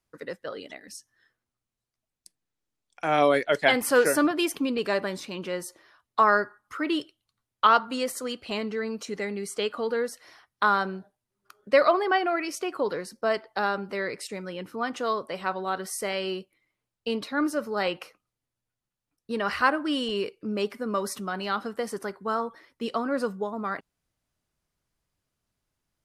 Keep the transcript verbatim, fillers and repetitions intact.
conservative billionaires. Oh, okay. And so sure. some of these community guidelines changes are pretty obviously pandering to their new stakeholders. Um, they're only minority stakeholders, but um, they're extremely influential. They have a lot of say in terms of like, you know, how do we make the most money off of this? It's like, well, the owners of Walmart